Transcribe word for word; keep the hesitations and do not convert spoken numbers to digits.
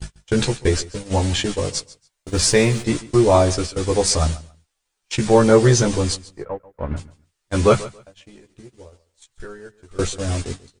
gentle face and woman she was, with the same deep blue eyes as her little son. She bore no resemblance to the elder woman, and looked, as she indeed was, superior to her surroundings.